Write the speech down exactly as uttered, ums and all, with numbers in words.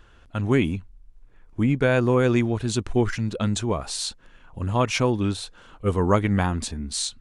And we, we bear loyally what is apportioned unto us, on hard shoulders over rugged mountains.